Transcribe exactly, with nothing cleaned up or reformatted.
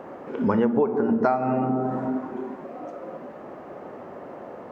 menyebut tentang